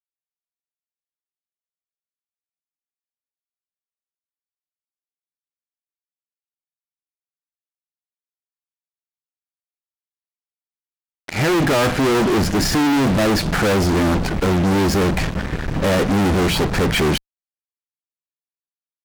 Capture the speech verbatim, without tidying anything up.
Harry Garfield is the Senior Vice President of Music at Universal Pictures.